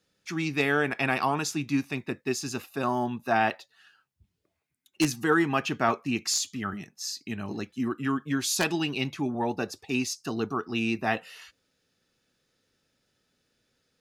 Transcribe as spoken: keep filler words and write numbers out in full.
there. And, and I honestly do think that this is a film that is very much about the experience. You know, like you're, you're, you're settling into a world that's paced deliberately, that